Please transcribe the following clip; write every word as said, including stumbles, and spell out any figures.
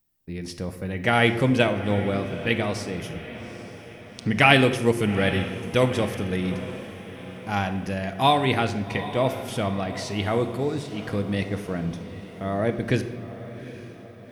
and stuff, and a guy comes out of nowhere with a big Alsatian. And the guy looks rough and ready, the dog's off the lead, and uh, Ari hasn't kicked off, so I'm like, see how it goes, he could make a friend. Alright, because